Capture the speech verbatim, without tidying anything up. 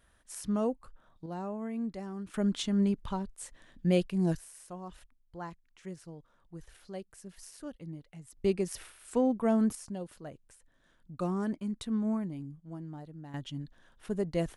smoke lowering down from chimney pots, making a soft black drizzle with flakes of soot in it as big as full-grown snowflakes. Gone into mourning, one might imagine, for the death